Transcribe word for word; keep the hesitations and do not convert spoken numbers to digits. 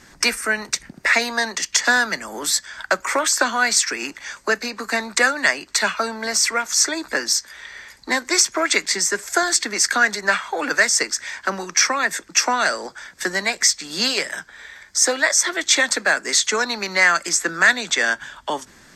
different payment terminals across the high street where people can donate to homeless rough sleepers. Now, this project is the first of its kind in the whole of Essex and will try trial for the next year. So let's have a chat about this. Joining me now is the manager of